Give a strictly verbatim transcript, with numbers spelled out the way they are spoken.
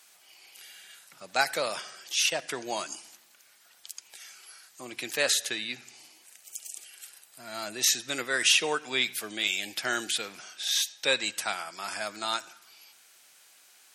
Habakkuk chapter one. I want to confess to you, uh, this has been a very short week for me in terms of study time. I have not